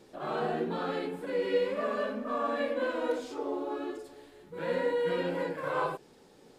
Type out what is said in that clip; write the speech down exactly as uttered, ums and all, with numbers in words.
All mein Flehen, meine Schuld, wecke Kraft.